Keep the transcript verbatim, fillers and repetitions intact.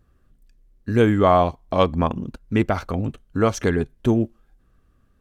l'E U R augmente. Mais par contre, lorsque le taux